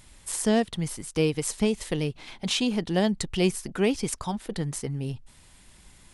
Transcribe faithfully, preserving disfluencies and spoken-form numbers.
served Missus Davis faithfully, and she had learned to place the greatest confidence in me.